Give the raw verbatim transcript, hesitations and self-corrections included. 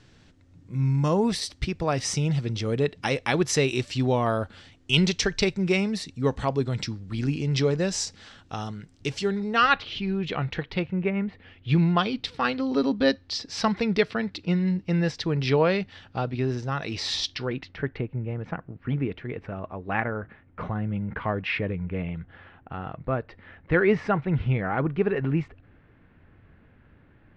Most people I've seen have enjoyed it. I, I would say if you are into trick-taking games, you are probably going to really enjoy this. Um, if you're not huge on trick-taking games, you might find a little bit something different in, in this to enjoy, uh, because it's not a straight trick-taking game. It's not really a trick. It's a, a ladder-climbing, card-shedding game. Uh, but there is something here. I would give it at least